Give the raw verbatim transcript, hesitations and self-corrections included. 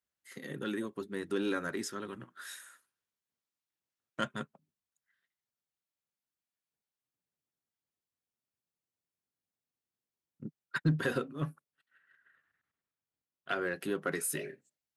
Eh, no le digo, pues me duele la nariz o algo, ¿no? Pero no. A ver, aquí me aparece.